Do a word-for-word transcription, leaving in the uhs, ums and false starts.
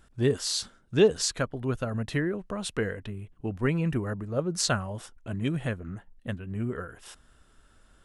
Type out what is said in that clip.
This, this, coupled with our material prosperity, will bring into our beloved South a new heaven and a new earth.